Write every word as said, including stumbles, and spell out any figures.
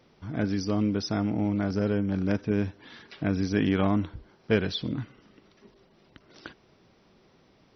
عزیزان به سمع و نظر ملت عزیز ایران برسونن.